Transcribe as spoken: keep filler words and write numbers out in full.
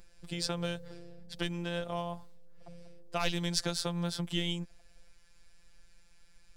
give sig med spændende og dejlige mennesker, som, som giver en